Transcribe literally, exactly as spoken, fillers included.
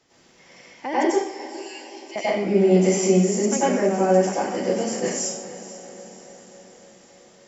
At the really the scene since my grandfather started the business.